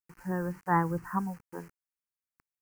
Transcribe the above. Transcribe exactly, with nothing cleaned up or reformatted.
her affair with Hamilton.